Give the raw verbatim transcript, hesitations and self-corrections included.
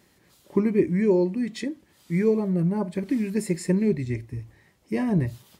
kulübe üye olduğu için üye olanlar ne yapacaktı? yüzde seksenini ödeyecekti. Yani